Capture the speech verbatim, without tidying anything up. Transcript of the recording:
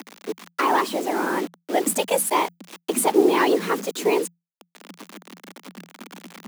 Eyelashes are on. Lipstick is set. Except now you have to trans...